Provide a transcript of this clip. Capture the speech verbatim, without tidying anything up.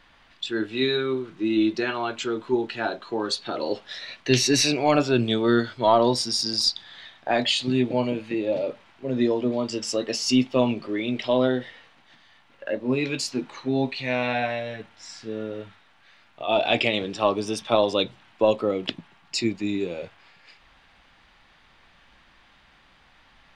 to review the Danelectro Cool Cat Chorus pedal. This isn't one of the newer models. This is actually one of the uh, one of the older ones. It's like a seafoam green color. I believe it's the Cool Cat. Uh, I can't even tell because this pedal is like velcroed to the uh,